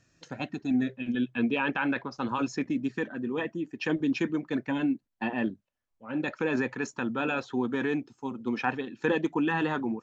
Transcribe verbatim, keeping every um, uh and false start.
في حته ان ان الانديه، انت عندك مثلا هال سيتي دي فرقه دلوقتي في تشامبيون شيب يمكن كمان اقل، وعندك فرقه زي كريستال بالاس وبيرنتفورد ومش عارف ايه، الفرقه دي كلها لها جمهور.